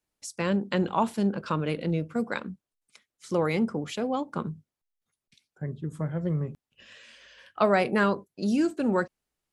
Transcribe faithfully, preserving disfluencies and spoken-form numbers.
span and often accommodate a new program. Florian Korsche, welcome. Thank you for having me. All right, now you've been working